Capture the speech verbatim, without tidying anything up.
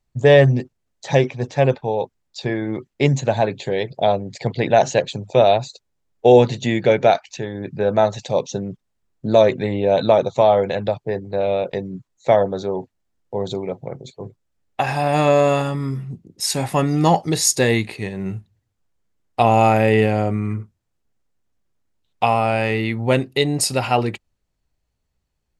then take the teleport to into the Haligtree and complete that section first, or did you go back to the mountaintops and light the uh, light the fire and end up in uh, in Farum Azula or Azula, whatever it's called? Um, so if I'm not mistaken, I um I went into the Halig